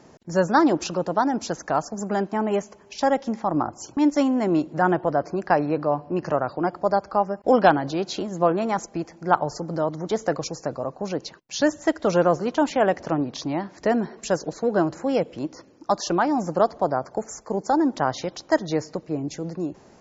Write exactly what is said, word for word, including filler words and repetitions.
W zeznaniu przygotowanym przez K A S uwzględniany jest szereg informacji, między innymi dane podatnika i jego mikrorachunek podatkowy, ulga na dzieci, zwolnienia z P I T dla osób do dwudziestego szóstego roku życia. Wszyscy, którzy rozliczą się elektronicznie, w tym przez usługę Twój e-P I T, otrzymają zwrot podatku w skróconym czasie czterdziestu pięciu dni.